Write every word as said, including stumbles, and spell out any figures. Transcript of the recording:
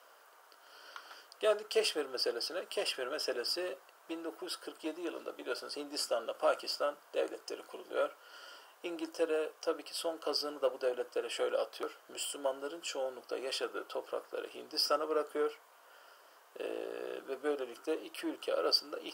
Geldik Keşmir meselesine. Keşmir meselesi bin dokuz yüz kırk yedi yılında biliyorsunuz Hindistan'la Pakistan devletleri kuruluyor. İngiltere tabii ki son kazığını da bu devletlere şöyle atıyor. Müslümanların çoğunlukta yaşadığı toprakları Hindistan'a bırakıyor. Ee, ve böylelikle iki ülke arasında